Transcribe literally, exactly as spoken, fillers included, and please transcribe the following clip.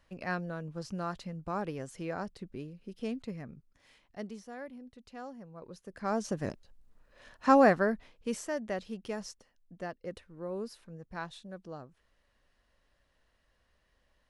Amnon was not in body as he ought to be, he came to him, and desired him to tell him what was the cause of it. However, he said that he guessed that it rose from the passion of love.